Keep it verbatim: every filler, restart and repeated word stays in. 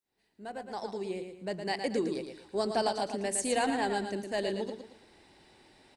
ما بدنا أضوية، بدنا أدوية. وانطلقت المسيرة من أمام تمثال المغ